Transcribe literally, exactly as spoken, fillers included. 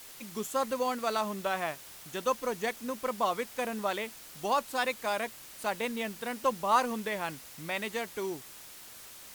ਗੁੱਸਾ ਦਿਵਾਉਣ ਵਾਲਾ ਹੁੰਦਾ ਹੈ ਜਦੋਂ ਪ੍ਰੋਜੈਕਟ ਨੂੰ ਪ੍ਰਭਾਵਿਤ ਕਰਨ ਵਾਲੇ ਬਹੁਤ ਸਾਰੇ ਕਾਰਕ ਸਾਡੇ ਨਿਯੰਤਰਣ ਤੋਂ ਬਾਹਰ ਹੁੰਦੇ ਹਨ ਮੈਨੇਜਰ ਟੂ